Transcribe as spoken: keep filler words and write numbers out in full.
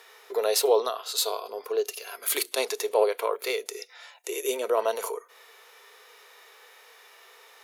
I Solna så sa någon politiker, men flytta inte till Bagartorp, det, det, det, det är inga bra människor.